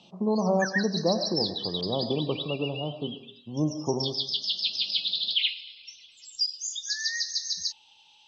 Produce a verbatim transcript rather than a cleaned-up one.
Aslında onun hayatında bir ders olmuş oluyor. Yani benim başıma gelen her şeyin sorumlusu